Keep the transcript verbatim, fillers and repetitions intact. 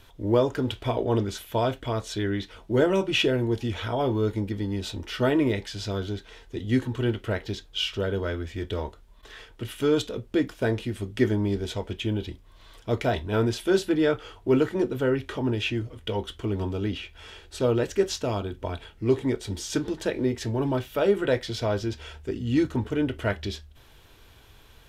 Welcome to part one of this five-part series where I'll be sharing with you how I work and giving you some training exercises that you can put into practice straight away with your dog. But first, a big thank you for giving me this opportunity. Okay, now in this first video, we're looking at the very common issue of dogs pulling on the leash. So let's get started by looking at some simple techniques and one of my favorite exercises that you can put into practice.